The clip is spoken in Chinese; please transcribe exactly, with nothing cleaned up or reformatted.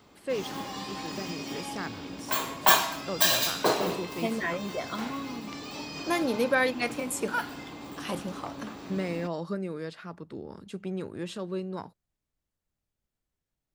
费城就是在纽约下面要这么大，要坐飞机偏南一点啊、哦。那你那边应该天气还挺好的。没有，和纽约差不多，就比纽约稍微暖和。